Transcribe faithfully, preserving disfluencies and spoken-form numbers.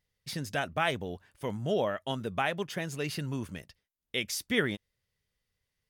Bible for more on the Bible translation movement. Experience